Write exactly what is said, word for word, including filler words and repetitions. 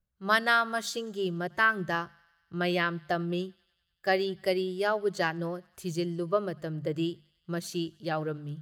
ꯃꯅꯥ ꯃꯁꯤꯡꯒꯤ ꯃꯇꯥꯡꯗ ꯃꯌꯥꯝ ꯇꯝꯃꯤ, ꯀꯔꯤ ꯀꯔꯤ ꯌꯥꯎꯕꯖꯥꯠꯅꯣ ꯊꯤꯖꯤꯜꯂꯨꯕ ꯃꯇꯝꯗꯗꯤ ꯃꯁꯤ ꯌꯥꯎꯔꯝꯃꯤ꯫